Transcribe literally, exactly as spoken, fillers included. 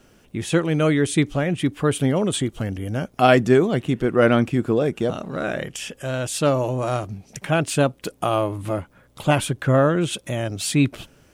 You certainly know your seaplanes. You personally own a seaplane, do you not? I do. I keep it right on Keuka Lake, yep. All right. Uh, so um, the concept of uh, classic cars and seaplanes